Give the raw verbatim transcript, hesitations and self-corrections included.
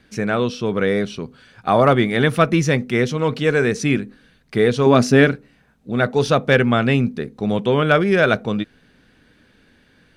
Senado sobre eso. Ahora bien, él enfatiza en que eso no quiere decir que eso va a ser una cosa permanente. Como todo en la vida, las condiciones